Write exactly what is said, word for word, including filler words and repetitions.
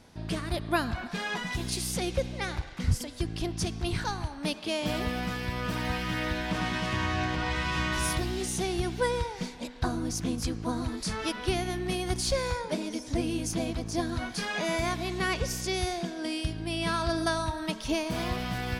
Got it wrong. Can't you say goodnight so you can take me home again? 'Cause when you say you will, it always means you won't. You're giving me the chill, baby, please, baby, don't. Every night you still leave me all alone again.